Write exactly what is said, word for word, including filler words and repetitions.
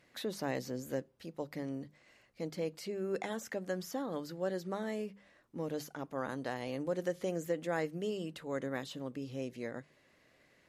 exercises that people can can take to ask of themselves, what is my modus operandi, and what are the things that drive me toward irrational behavior?